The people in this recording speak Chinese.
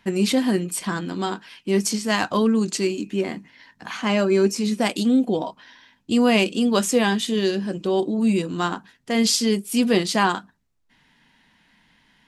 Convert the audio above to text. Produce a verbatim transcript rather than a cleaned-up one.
肯定是很强的嘛，尤其是在欧陆这一边，还有尤其是在英国，因为英国虽然是很多乌云嘛，但是基本上